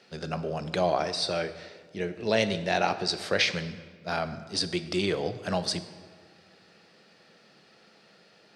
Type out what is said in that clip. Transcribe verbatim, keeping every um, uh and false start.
the number one guy. So, you know, landing that up as a freshman um, is a big deal, and obviously